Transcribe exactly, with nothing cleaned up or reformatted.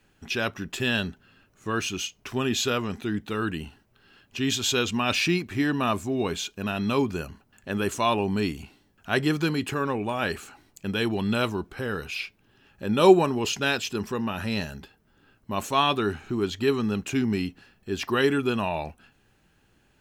chapter ten, verses twenty-seven through thirty. Jesus says, "My sheep hear my voice, and I know them, and they follow me. I give them eternal life, and they will never perish, and no one will snatch them from my hand. My Father, who has given them to me, is greater than all,